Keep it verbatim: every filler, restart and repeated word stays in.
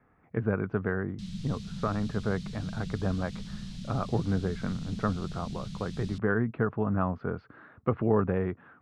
is that it's a very, you know, scientific and academic uh, organization in terms of its outlook. Like, they do very careful analysis before they